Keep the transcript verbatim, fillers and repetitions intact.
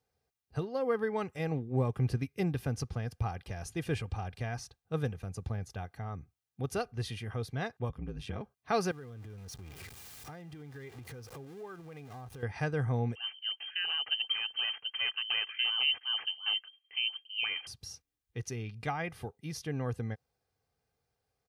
Hello, everyone, and welcome to the In Defense of Plants podcast, the official podcast of in defense of plants dot com. What's up? This is your host, Matt. Welcome to the show. How's everyone doing this week? I'm doing great because award-winning author Heather Home It's a guide for Eastern North America.